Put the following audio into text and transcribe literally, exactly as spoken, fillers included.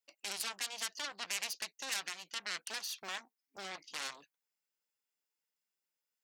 Et les organisateurs devaient respecter un véritable classement mondial.